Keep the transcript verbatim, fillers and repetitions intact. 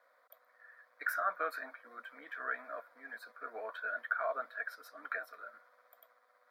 Examples include metering of municipal water and carbon taxes on gasoline.